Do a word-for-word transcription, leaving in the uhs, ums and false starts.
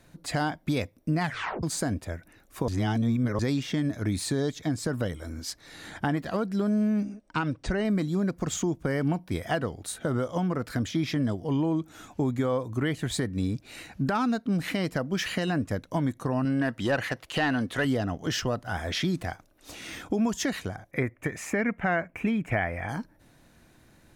Tabiet National Center for Immunization Research and Surveillance. أن تعودلن عم تري مليون برسوبة مطية adults هو عمر خمسين وقلول وجو Greater Sydney دانت مخيطة بوش خلنتت أوميكرون بيرخت كانون تريانا وإشوات أهشيتا ومتشخلة ات سربها تليتايا